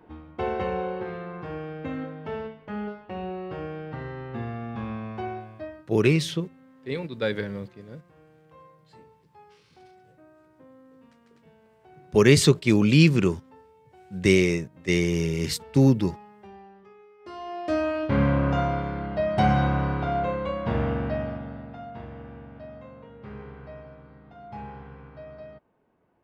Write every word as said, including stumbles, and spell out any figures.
Por isso... Tem um do Dai Vernon aqui, né? Por isso que o livro de, de estudo